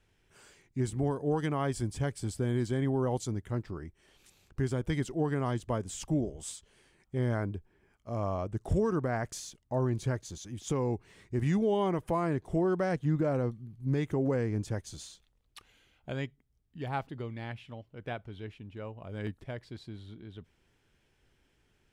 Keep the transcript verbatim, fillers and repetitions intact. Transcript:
is more organized in Texas than it is anywhere else in the country, because I think it's organized by the schools. And uh, the quarterbacks are in Texas. So if you want to find a quarterback, you got to make a way in Texas. I think you have to go national at that position, Joe. I think Texas is, is a